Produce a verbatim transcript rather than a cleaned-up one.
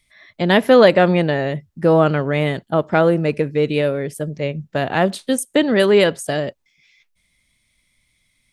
And I feel like I'm gonna go on a rant. I'll probably make a video or something, but I've just been really upset.